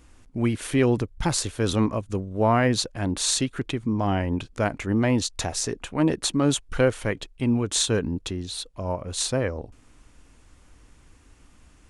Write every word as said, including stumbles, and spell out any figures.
We feel the pacifism of the wise and secretive mind that remains tacit when its most perfect inward certainties are assailed.